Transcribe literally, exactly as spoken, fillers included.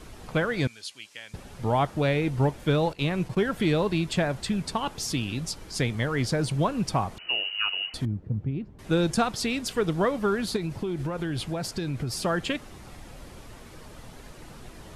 Clarion this weekend. Brockway, Brookville, and Clearfield each have two top seeds. Saint Mary's has one top to compete. The top seeds for the Rovers include brothers Weston Pisarcik,